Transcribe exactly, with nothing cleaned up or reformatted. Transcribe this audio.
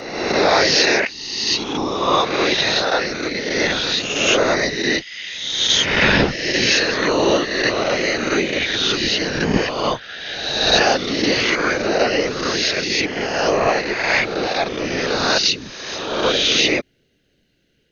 Va a ser, si no aprovechas algo que es solamente dices-lo, te va viendo y es suficiente, pero o sea, tú tienes que recordar esto y ser disciplinado para que puedas explotar tu nivel máximo. Por eso siempre